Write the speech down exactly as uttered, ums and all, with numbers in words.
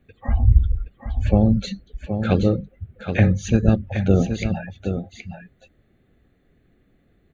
font, font color, color, and setup of the slide. Of the slide.